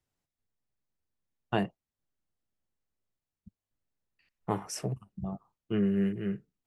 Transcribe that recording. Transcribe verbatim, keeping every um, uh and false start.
はい。あ、そうなんだ。うんうんうん。